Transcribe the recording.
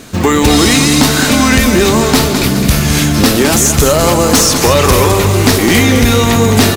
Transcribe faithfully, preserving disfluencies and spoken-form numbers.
Былых времен не осталось порой имен.